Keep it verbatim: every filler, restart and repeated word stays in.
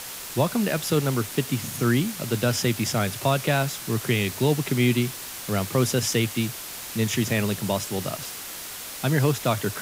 Welcome to episode number fifty-three of the Dust Safety Science Podcast. We're creating a global community around process safety and industries handling combustible dust. I'm your host, Doctor